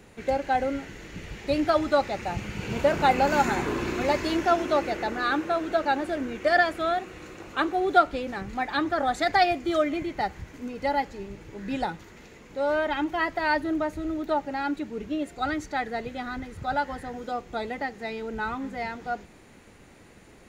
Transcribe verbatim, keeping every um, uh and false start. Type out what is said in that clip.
Metre काडून तांकां उदक येता, मिटर काडलेलो आहा म्हणल्यार तांकां उदक येता, म्हण आमकां उदक हांगासर मिटर आसोन आमकां उदक येयना, म्हण आमकां रोशेता येद्दी व्हडली दितात मिटराची बिलां. तर आमकां आतां आजून पासून उदक ना. आमची भुरगीं इस्कॉलांक स्टार्ट जालेलीं आहा, इस्कॉलाक वचोंक उदक टॉयलेटाक जाय, न्हावंक जाय आमकां.